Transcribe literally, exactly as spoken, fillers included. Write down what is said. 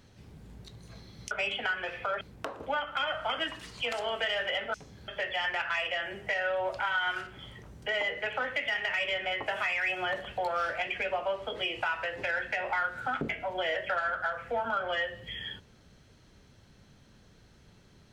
Information on the first. Well, I'll, I'll just give a little bit of information on the agenda item. So um, the, the first agenda item is the hiring list for entry-level police officer. So our current list, or our, our former list,